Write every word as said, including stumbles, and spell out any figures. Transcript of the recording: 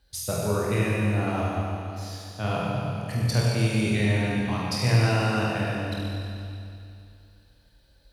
that were in, um, um, Kentucky and Montana and